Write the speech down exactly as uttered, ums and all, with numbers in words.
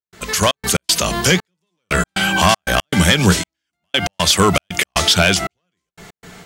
The truck that's the pick of the litter. Hi, I'm Henry. My boss Herb Adcox has